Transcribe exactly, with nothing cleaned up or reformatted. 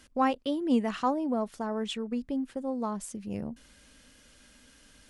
Why, Amy, the Halliwell flowers are weeping for the loss of you.